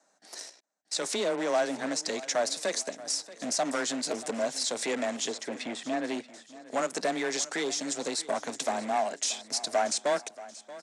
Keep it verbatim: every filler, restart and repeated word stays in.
Sophia, realizing her mistake, tries to fix things. In some versions of the myth, Sophia manages to infuse humanity, one of the Demiurge's creations, with a spark of divine knowledge. This divine spark